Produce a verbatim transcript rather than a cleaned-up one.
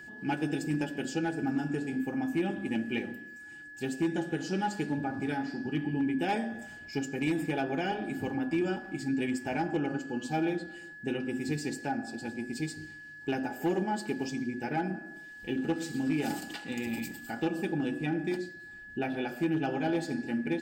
Más de trescientas personas demandantes de información y de empleo. trescientas personas que compartirán su currículum vitae, su experiencia laboral y formativa y se entrevistarán con los responsables de los dieciséis stands, esas dieciséis plataformas que posibilitarán el próximo día eh, catorce, como decía antes, las relaciones laborales entre empresas